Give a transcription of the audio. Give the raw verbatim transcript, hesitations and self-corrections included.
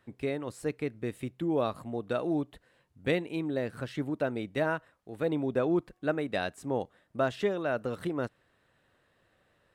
כן, עוסקת בפיתוח מודעות בין אם לחשיבות המידע ובין אם מודעות למידע עצמו. באשר לדרכים